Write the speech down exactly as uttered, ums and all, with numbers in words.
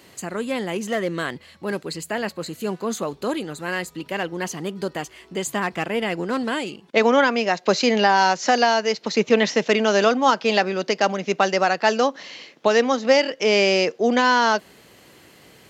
desarrolla en la isla de Man. Bueno, pues está en la exposición con su autor y nos van a explicar algunas anécdotas de esta carrera. Egunon, Mai. Egunon, amigas. Pues sí, en la sala de exposiciones Ceferino del Olmo, aquí en la Biblioteca Municipal de Baracaldo, podemos ver eh, una